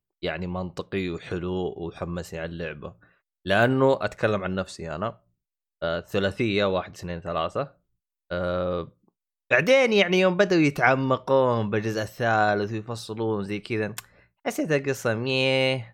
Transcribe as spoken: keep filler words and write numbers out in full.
يعني منطقي وحلو وحمسني على اللعبة. لأنه أتكلم عن نفسي أنا آه ثلاثية واحد اثنين ثلاثة آه بعدين يعني يوم بدأوا يتعمقون بالجزء الثالث ويفصلون زي كذا حسيت القصة ميه